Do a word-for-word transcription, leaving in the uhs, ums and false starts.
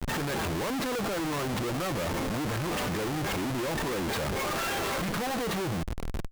Connect one telephone line to another without going through the operator. Record it with